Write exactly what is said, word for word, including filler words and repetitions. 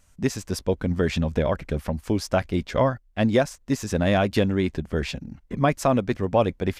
This is the spoken version of the article from Full Stack H R. And yes, this is an A I-generated version. It might sound a bit robotic, but if